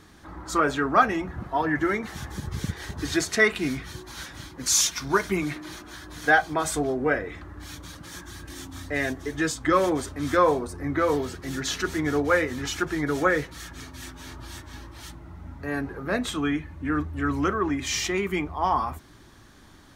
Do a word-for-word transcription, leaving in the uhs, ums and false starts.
So as you're running, all you're doing is just taking and stripping that muscle away. And it just goes and goes and goes, and you're stripping it away and you're stripping it away. And eventually you're, you're literally shaving off